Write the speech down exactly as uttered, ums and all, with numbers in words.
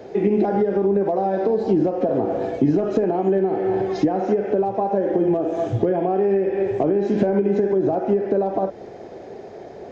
दिन का भी अगर उन्हें बड़ा है तो उसकी इज्जत करना, इज्जत से नाम लेना। सियासी इख्तिलाफात है, कोई कोई हमारे अवैसी फैमिली से कोई जाती इख्तिलाफात